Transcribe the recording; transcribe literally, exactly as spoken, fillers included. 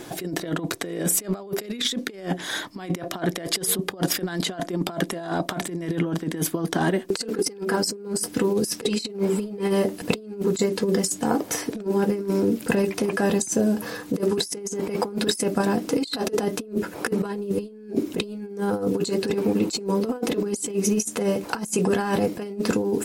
fi întrerupte. Se va oferi și pe mai departe acest suport financiar din partea partenerilor de dezvoltare. Cel puțin în cazul nostru, sprijinul vine prin bugetul de stat. Nu avem proiecte care să deburseze pe conturi separate și atâta timp cât banii vin prin bugetul Republicii Moldova, trebuie să existe asigurare pentru